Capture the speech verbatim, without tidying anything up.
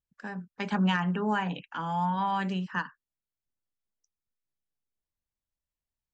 ก็ไปทำงานด้วยอ๋อดีค่ะ